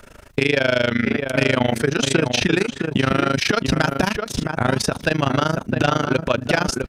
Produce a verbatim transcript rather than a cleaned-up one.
Et, euh, et on fait juste chiller. Il y a un chat qui m'attaque à un certain moment dans le podcast.